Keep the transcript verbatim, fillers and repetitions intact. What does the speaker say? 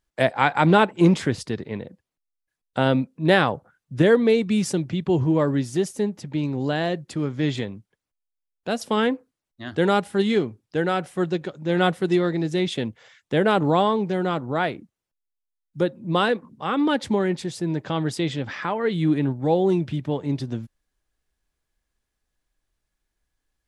I, I'm not interested in it. Um, now, there may be some people who are resistant to being led to a vision. That's fine. Yeah. They're not for you. They're not for the, they're not for the organization. They're not wrong. They're not right. But my, I'm much more interested in the conversation of how are you enrolling people into the